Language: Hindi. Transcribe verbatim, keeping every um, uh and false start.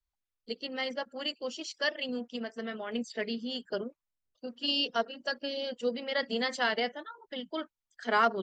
लेकिन मैं इस बार पूरी कोशिश कर रही हूँ कि मतलब मैं मॉर्निंग स्टडी ही करूँ, क्योंकि अभी तक जो भी मेरा दिनचर्या था ना वो बिल्कुल खराब हो